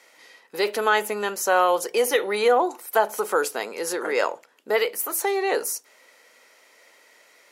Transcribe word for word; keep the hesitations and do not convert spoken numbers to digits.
victimizing themselves. Is it real? That's the first thing. Is it real? But it's, let's say it is.